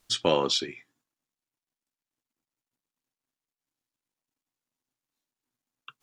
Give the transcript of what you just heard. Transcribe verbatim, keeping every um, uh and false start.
policy